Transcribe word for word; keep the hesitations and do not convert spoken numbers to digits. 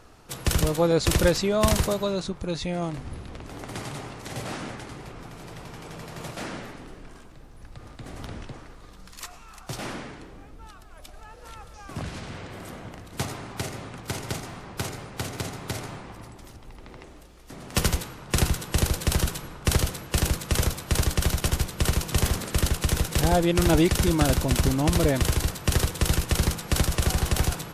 Fuego de supresión, fuego de supresión. Ah, viene una víctima con tu nombre.